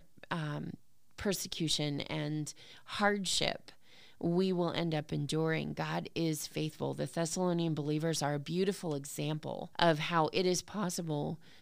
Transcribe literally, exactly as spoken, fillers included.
um, persecution and hardship we will end up enduring. God is faithful. The Thessalonian believers are a beautiful example of how it is possible